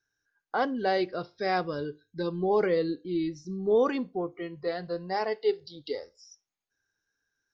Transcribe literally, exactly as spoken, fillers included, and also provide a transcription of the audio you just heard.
Unlike a fable, the moral is more important than the narrative details.